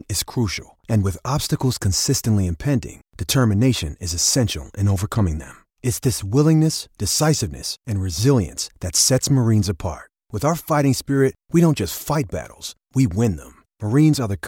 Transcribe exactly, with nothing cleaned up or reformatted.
is crucial, and with obstacles consistently impending, determination is essential in overcoming them. It's this willingness, decisiveness, and resilience that sets Marines apart. With our fighting spirit, we don't just fight battles, we win them. Marines are the